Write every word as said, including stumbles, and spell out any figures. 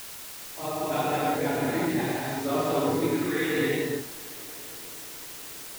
talk about that. We got an impact. It's also we created